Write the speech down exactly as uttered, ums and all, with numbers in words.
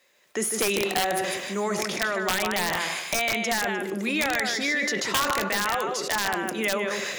the state of North Carolina. And um, we are here to talk about, um, you know,